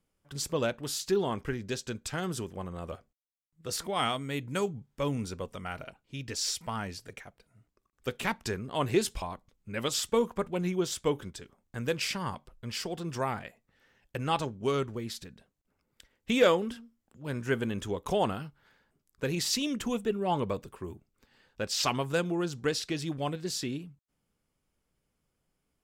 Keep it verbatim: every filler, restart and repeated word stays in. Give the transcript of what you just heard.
and Spilett were still on pretty distant terms with one another. The squire made no bones about the matter. He despised the captain. The captain, on his part, never spoke but when he was spoken to, and then sharp and short and dry, and not a word wasted. He owned, when driven into a corner, that he seemed to have been wrong about the crew, that some of them were as brisk as he wanted to see,